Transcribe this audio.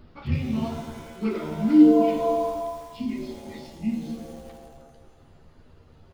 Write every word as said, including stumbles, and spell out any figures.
came up with a new